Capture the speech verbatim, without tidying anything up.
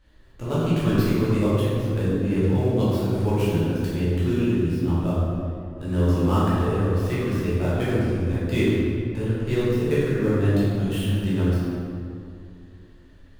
The lucky twenty were the object of envy of all not so fortunate as to be included in this number, and there was a marked air of secrecy about everything they did that appealed to every romantic notion of the innocent.